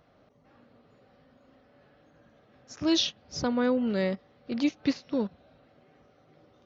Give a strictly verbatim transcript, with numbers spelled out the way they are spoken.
Слышь, самая умная, иди в песту.